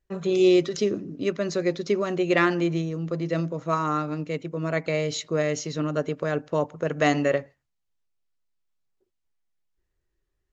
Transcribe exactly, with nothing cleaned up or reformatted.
Tutti tutti io penso che tutti quanti i grandi di un po' di tempo fa, anche tipo Marracash, questi, sono dati poi al pop per vendere.